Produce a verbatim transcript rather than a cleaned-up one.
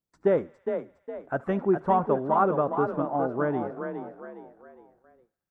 State. I think we've talked a lot about this one already.